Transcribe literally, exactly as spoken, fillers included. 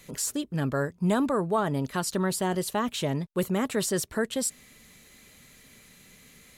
Sleep Number, number one in customer satisfaction with mattresses purchased.